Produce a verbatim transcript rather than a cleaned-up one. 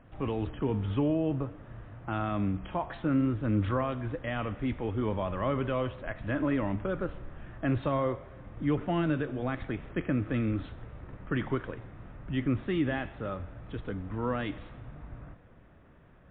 hospitals to absorb um, toxins and drugs out of people who have either overdosed accidentally or on purpose, and so you'll find that it will actually thicken things pretty quickly. You can see that's uh, just a great